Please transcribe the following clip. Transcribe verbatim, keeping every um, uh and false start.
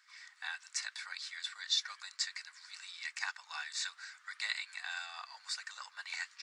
Uh, the tip right here is where it's struggling to kind of really uh, capitalise. So we're getting uh, almost like a little mini hidden